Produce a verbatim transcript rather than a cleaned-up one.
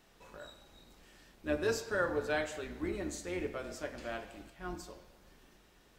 prayer. Now, this prayer was actually reinstated by the Second Vatican Council.